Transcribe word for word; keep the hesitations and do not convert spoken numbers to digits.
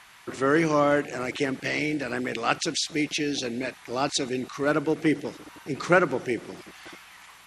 Very hard, and I campaigned, and I made lots of speeches and met lots of incredible people, incredible people.